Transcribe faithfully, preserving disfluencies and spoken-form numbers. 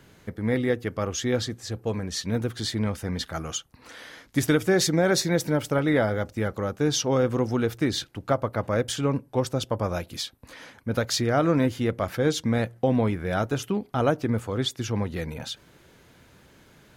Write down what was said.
Επιμέλεια και παρουσίαση της επόμενης συνέντευξης είναι ο Θέμης Καλός. Τις τελευταίες ημέρες είναι στην Αυστραλία, αγαπητοί ακροατές, ο Ευρωβουλευτής του ΚΚΕ Κώστας Παπαδάκης. Μεταξύ άλλων έχει επαφές με ομοειδεάτες του, αλλά και με φορείς της ομογένειας.